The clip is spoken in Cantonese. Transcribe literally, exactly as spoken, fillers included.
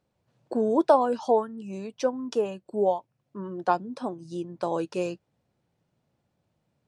古代漢語中嘅國唔等同現代嘅